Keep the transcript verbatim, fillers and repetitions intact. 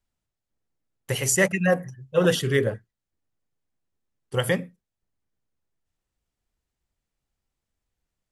تحسيها كأنها دولة شريرة. تروح فين؟